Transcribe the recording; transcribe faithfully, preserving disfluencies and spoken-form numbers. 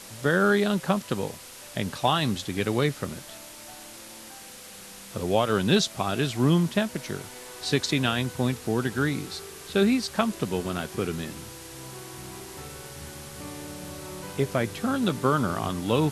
very uncomfortable and climbs to get away from it. The water in this pot is room temperature, sixty-nine point four degrees, so he's comfortable when I put him in. If I turn the burner on low